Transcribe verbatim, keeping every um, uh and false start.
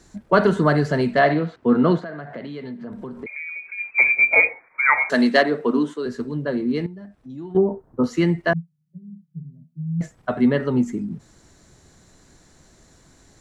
Cuatro sumarios sanitarios por no usar mascarilla en el transporte sanitario por uso de segunda vivienda y hubo doscientas a primer domicilio.